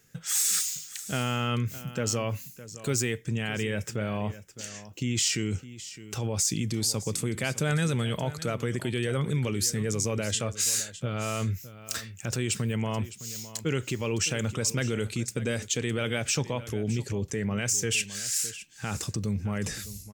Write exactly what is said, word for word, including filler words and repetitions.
Ez a középnyári, illetve a késő tavaszi időszakot fogjuk áttalálni. Ezért mondjuk aktuál politika, hogy nem valószínű, hogy ez az adás a, hát hogy is mondjam, a örökké valóságnak lesz megörökítve, de cserébe legalább sok apró mikro téma lesz, és hát ha tudunk majd